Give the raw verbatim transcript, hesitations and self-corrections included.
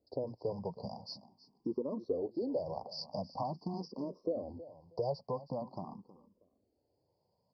ten film bookcast. You can also email us at podcast at film dash book dot com.